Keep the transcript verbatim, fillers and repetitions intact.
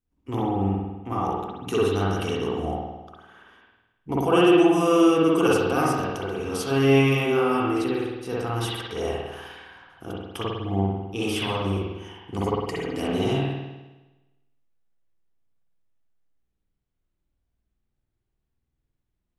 の、まあ、行事なんだけれども、まあ、これで僕のクラスダンスやったんだけど、それがめちゃめちゃ楽しくて、とても印象に残ってるんだよね。